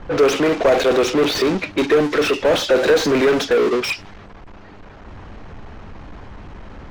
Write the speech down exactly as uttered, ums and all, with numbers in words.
dos mil quatre a dos mil cinc i té un pressupost de tres milions d'euros.